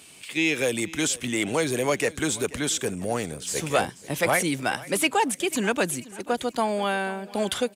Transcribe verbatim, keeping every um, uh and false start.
écrire les plus puis les moins, vous allez voir qu'il y a plus de plus que de moins. Là. Souvent, que... effectivement. Ouais. Mais c'est quoi, Dicky? Tu ne l'as pas dit. C'est quoi, toi, ton, euh, ton truc?